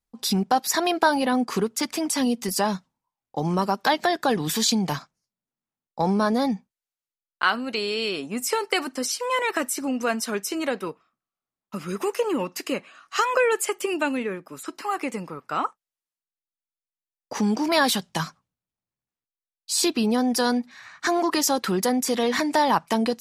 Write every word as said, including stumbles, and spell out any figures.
김밥 삼 인방이랑 그룹 채팅창이 뜨자 엄마가 깔깔깔 웃으신다. 엄마는 아무리 유치원 때부터 십 년을 같이 공부한 절친이라도 외국인이 어떻게 한글로 채팅방을 열고 소통하게 된 걸까? 궁금해하셨다. 십이 년 전 한국에서 돌잔치를 한 달 앞당겼지만